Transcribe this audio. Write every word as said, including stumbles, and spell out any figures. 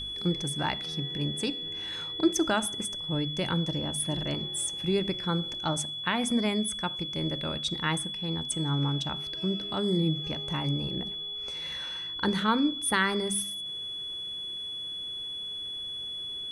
und das weibliche Prinzip. Und zu Gast ist heute Andreas Renz, früher bekannt als Eisenrenz, Kapitän der deutschen Eishockey-Nationalmannschaft und Olympiateilnehmer. Anhand seines